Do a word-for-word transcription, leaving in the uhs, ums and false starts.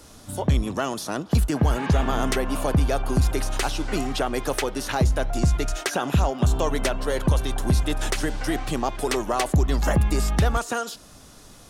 For any round, son. If they want drama, I'm ready for the acoustics. I should be in Jamaica for this high statistics. Somehow my story got dread cause they twisted. Drip, drip in my Polo Ralph couldn't wreck this. Let my sound